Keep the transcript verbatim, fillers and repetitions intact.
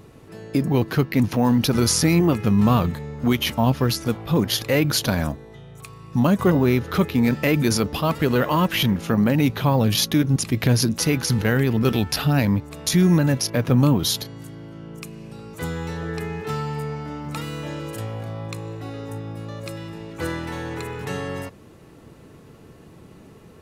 It will cook in form to the same of the mug, which offers the poached egg style. Microwave cooking an egg is a popular option for many college students because it takes very little time, two minutes at the most.